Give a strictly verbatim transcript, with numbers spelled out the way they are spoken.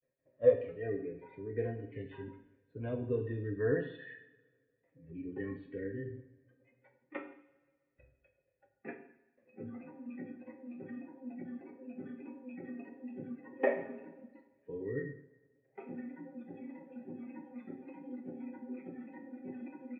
Okay, there we go. So we're good on the tension. So now we'll go do reverse. Needle down started. Forward.